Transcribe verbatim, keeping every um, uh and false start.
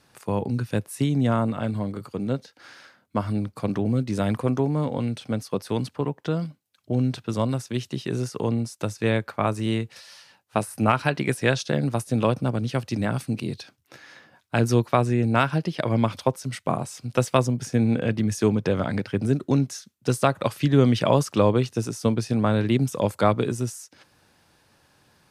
vor ungefähr zehn Jahren Einhorn gegründet, machen Kondome, Designkondome und Menstruationsprodukte. Und besonders wichtig ist es uns, dass wir quasi was Nachhaltiges herstellen, was den Leuten aber nicht auf die Nerven geht. Also quasi nachhaltig, aber macht trotzdem Spaß. Das war so ein bisschen äh, die Mission, mit der wir angetreten sind. Und das sagt auch viel über mich aus, glaube ich. Das ist so ein bisschen meine Lebensaufgabe, ist es,